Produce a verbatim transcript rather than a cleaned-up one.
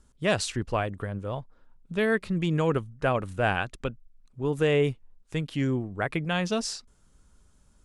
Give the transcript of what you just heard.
"Yes," replied Granville, "there can be no doubt of that, but will they, think you, recognize us?"